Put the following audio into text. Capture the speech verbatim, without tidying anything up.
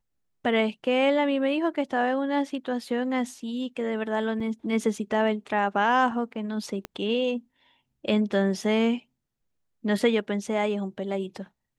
Pero es que él a mí me dijo que estaba en una situación así, que de verdad lo ne- necesitaba el trabajo, que no sé qué. Entonces, no sé, yo pensé, ay, es un peladito.